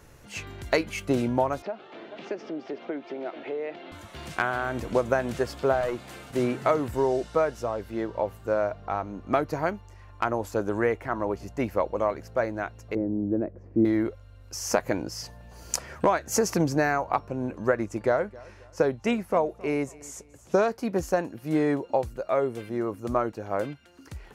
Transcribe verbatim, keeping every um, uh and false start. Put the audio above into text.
H D monitor. System's just booting up here, and will then display the overall bird's eye view of the um, motorhome and also the rear camera, which is default, but I'll explain that in the next few seconds. Right, system's now up and ready to go. So default is thirty percent view of the overview of the motorhome,